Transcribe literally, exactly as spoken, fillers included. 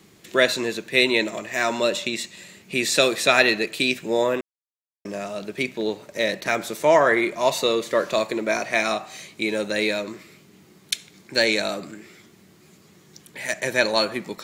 expressing his opinion on how much he's he's so excited that Keith won. And uh, the people at Time Safari also start talking about how, you know, they um, they um, ha have had a lot of people